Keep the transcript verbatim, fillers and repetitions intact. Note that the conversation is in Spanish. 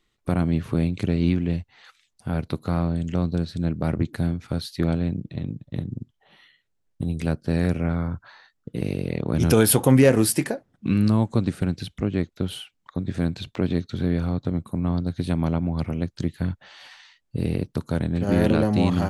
Para mí fue increíble haber tocado en Londres en el Barbican Festival en, en, en, en Inglaterra. Eh, ¿Y bueno, todo eso con Vía Rústica? no con diferentes proyectos, con diferentes proyectos. He viajado también con una banda que se llama La Mujer Eléctrica, eh, tocar en el Vive Claro, la Latino.